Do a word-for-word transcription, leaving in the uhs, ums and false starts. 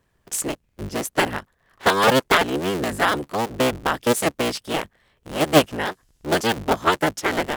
اس نے جس طرح ہمارے تعلیمی نظام کو بے باکی سے پیش کیا، یہ دیکھنا مجھے بہت اچھا لگا۔